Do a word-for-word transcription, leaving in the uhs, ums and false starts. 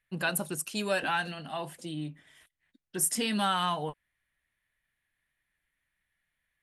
ganz auf das Keyword an und auf die, das Thema